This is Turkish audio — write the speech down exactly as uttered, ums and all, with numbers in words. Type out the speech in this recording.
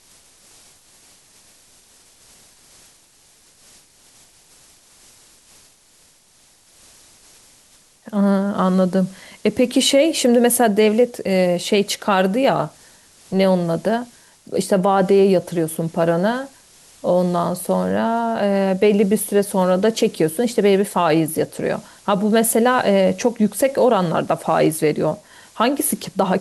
Aa, anladım. E peki şey şimdi mesela devlet e, şey çıkardı ya, ne onun adı? İşte vadeye yatırıyorsun paranı. Ondan sonra e, belli bir süre sonra da çekiyorsun, işte belli bir faiz yatırıyor. Ha bu mesela e, çok yüksek oranlarda faiz veriyor. Hangisi ki daha